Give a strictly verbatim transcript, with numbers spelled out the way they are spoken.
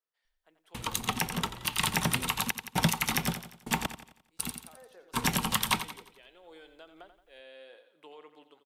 Hani hiç tartışması yok yani, o yönden ben e, doğru buldum.